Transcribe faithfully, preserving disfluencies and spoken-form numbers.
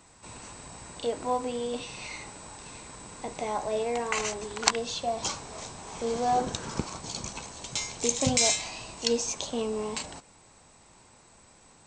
it will be about later on when he gets dressed. We will be putting up this camera